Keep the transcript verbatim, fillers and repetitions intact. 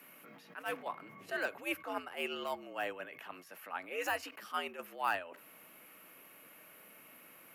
and I won. So look, we've come a long way when it comes to flying. It is actually kind of wild.